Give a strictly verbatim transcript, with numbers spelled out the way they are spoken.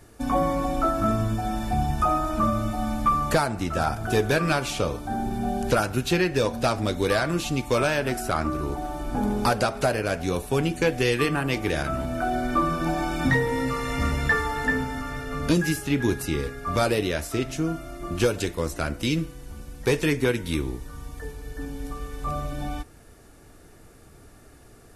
Candida, de Bernard Shaw. Traducere de Octav Măgureanu și Nicolae Alexandru. Adaptare radiofonică de Elena Negreanu. În distribuție Valeria Seciu, George Constantin, Petre Gheorghiu.